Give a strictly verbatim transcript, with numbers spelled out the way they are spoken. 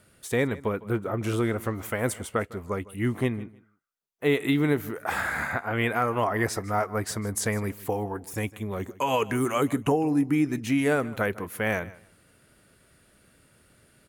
stand it. But I'm just looking at it from the fans' perspective. Like, you can, even if, I mean, I don't know. I guess I'm not like some insanely forward thinking, like, oh, dude, I could totally be the G M type of fan.